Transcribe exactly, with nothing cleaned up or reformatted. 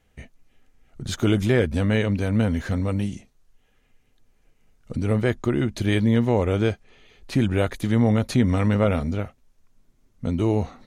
Och det skulle glädja mig om den människan var ni. Under de veckor utredningen varade tillbrakte vi många timmar med varandra. Men då